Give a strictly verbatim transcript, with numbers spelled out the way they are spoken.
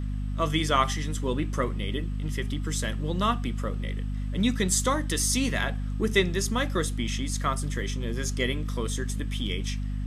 of these oxygens will be protonated and fifty percent will not be protonated. And you can start to see that within this microspecies concentration as it's getting closer to the pH